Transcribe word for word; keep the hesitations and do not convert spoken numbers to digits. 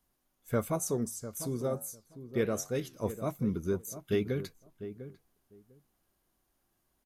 Verfassungszusatz, der das Recht auf Waffenbesitz regelt?